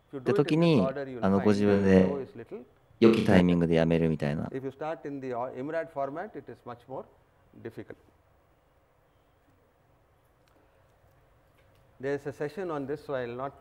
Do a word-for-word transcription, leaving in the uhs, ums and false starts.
って時にあのご自分で良きタイミングでやめるみたいな。There is a session on this, so I will not